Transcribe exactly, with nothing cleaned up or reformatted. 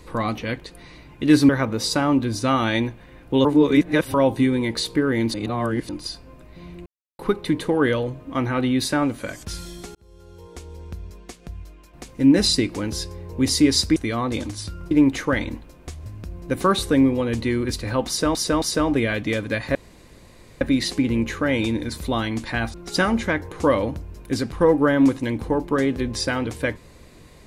project. It doesn't matter how the sound design will overall overall viewing experience in our instance. Quick tutorial on how to use sound effects. In this sequence, we see a speech to the audience, eating train. The first thing we want to do is to help sell sell sell the idea that a heavy speeding train is flying past. Soundtrack Pro is a program with an incorporated sound effect